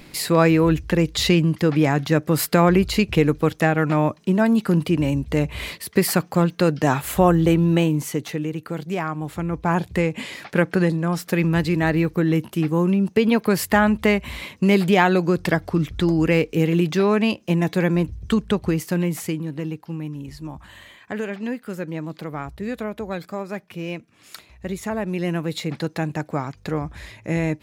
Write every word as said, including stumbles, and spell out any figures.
i suoi oltre cento viaggi apostolici che lo portarono in ogni continente, spesso accolto da folle immense, ce li ricordiamo, fanno parte proprio del nostro immaginario collettivo, un impegno costante nel dialogo tra culture e religioni e naturalmente tutto questo nel segno dell'ecumenismo. Allora, noi cosa abbiamo trovato? Io ho trovato qualcosa che risale al millenovecentottantaquattro, eh,